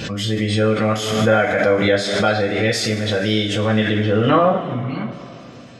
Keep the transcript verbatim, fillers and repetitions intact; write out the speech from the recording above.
doncs, divisió d'honors de categories base, diguéssim, és a dir, juvenil divisió d'honor, mm-hmm.